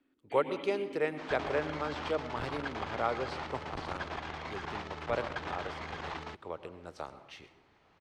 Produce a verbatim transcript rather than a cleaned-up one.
گۄڈٕنِکٮ۪ن ترٛٮ۪ن چکرن منٛز چھےٚ مہرٮ۪ن مہرازس برٛونٛہہ آسان، ییٚلہِ تِم متبرق نارس أنٛدۍ أنٛدۍ اِکوٹہٕ نژان چھِ۔